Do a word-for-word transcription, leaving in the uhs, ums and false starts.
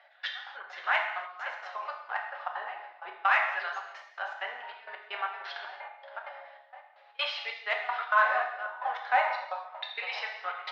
Sie meinten, und das ist vor Gott meinte vor allem, wie meinen Sie das, dass wenn wir mit jemandem streiten, ich mich selber frage, warum streite ich überhaupt? Will ich jetzt nur nicht